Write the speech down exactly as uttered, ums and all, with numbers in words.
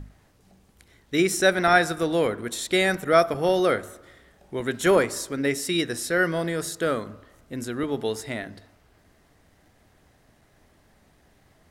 These seven eyes of the Lord, which scan throughout the whole earth, will rejoice when they see the ceremonial stone in Zerubbabel's hand.